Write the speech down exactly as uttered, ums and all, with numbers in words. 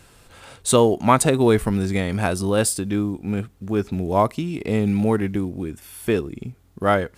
So my takeaway from this game has less to do with Milwaukee and more to do with Philly, right?